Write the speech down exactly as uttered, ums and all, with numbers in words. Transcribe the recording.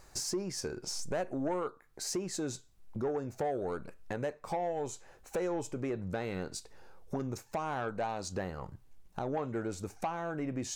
ceases. That work ceases going forward, and that cause fails to be advanced when the fire dies down. I wonder, does the fire need to be